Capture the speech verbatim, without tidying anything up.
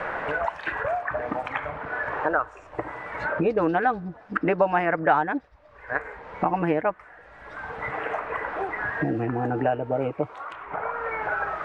Ano? Hindi, doon na lang. Hindi ba mahirap daanan? Ha? Baka mahirap. May mga naglalaba rito.